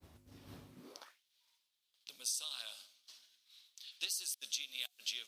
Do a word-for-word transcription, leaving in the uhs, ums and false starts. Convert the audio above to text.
The Messiah. This is the genealogy of